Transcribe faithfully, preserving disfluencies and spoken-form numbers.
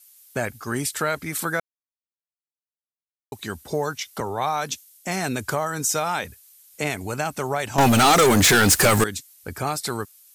That grease trap you forgot? Your porch, garage, and the car inside. And without the right home and auto insurance coverage, the cost to repair